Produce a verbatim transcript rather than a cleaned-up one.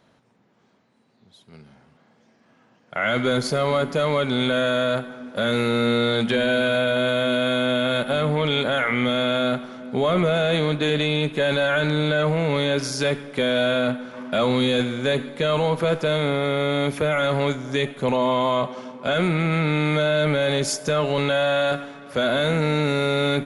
بسم الله. عبس وتولى أن جاءه الأعمى وما يدريك لعله يزكى أو يذكر فتنفعه الذكرى أما من استغنى فأنت